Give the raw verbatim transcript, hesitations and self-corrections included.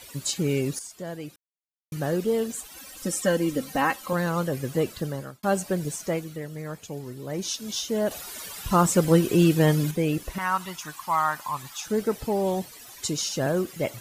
to study motives, to study the background of the victim and her husband, the state of their marital relationship, possibly even the poundage required on the trigger pull to show that